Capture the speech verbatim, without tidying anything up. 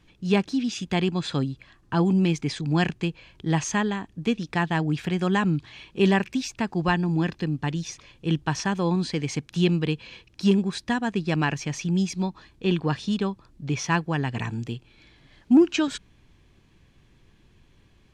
y aquí visitaremos hoy, a un mes de su muerte, la sala dedicada a Wilfredo Lam, el artista cubano muerto en París el pasado once de septiembre, quien gustaba de llamarse a sí mismo el Guajiro de Sagua la Grande. Muchos